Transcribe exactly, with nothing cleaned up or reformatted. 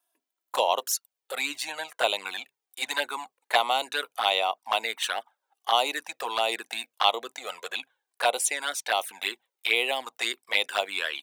Corps regional തലങ്ങളിൽ ഇതിനകം commander ആയ മനേക്ഷാ ആയിരത്തി തൊള്ളായിരത്തി അറുപത്തി ഒൻപതിൽ കരസേനാ സ്റ്റാഫിന്റെ ഏഴാമത്തെ മേധാവിയായി.